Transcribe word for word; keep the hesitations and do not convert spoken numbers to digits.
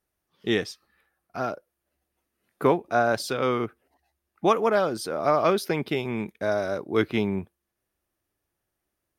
Yes. Uh, cool. Uh, so what what else? I, I was thinking uh, working